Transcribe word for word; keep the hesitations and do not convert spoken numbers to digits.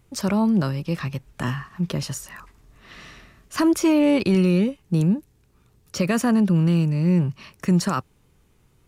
처럼 너에게 가겠다 함께 하셨어요. 삼칠일일 님, 제가 사는 동네에는 근처